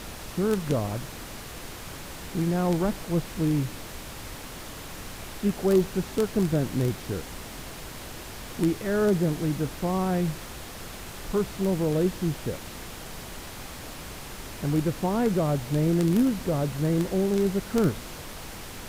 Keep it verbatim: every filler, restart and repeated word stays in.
serve God, we now recklessly seek ways to circumvent nature. We arrogantly defy personal relationships. And we defy God's name and use God's name only as a curse.